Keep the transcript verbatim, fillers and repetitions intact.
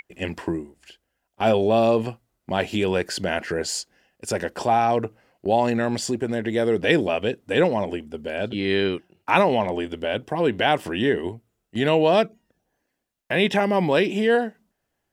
improved. I love my Helix mattress. It's like a cloud. Wally and Irma sleep in there together. They love it. They don't want to leave the bed. Cute. I don't want to leave the bed. Probably bad for you. You know what? Anytime I'm late here,